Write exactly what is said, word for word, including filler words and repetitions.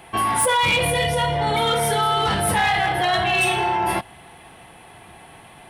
Sa isip, sa puso at sa damdamin.